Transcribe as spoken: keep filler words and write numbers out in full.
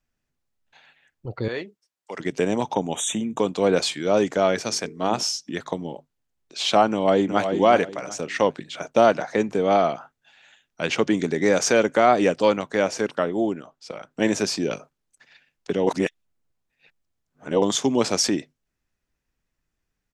Ok. porque tenemos como cinco en toda la ciudad y cada vez hacen más y es como, ya no hay más lugares para hacer shopping, ya está, la gente va al shopping que le queda cerca y a todos nos queda cerca alguno, o sea, no hay necesidad. Pero bueno, el consumo es así.